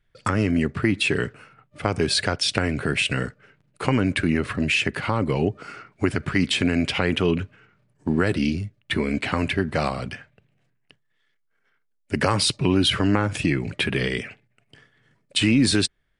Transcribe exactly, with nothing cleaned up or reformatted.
I am your preacher, Father Scott Steinkirchner, coming to you from Chicago with a preaching entitled, Ready to Encounter God. The Gospel is from Matthew today. Jesus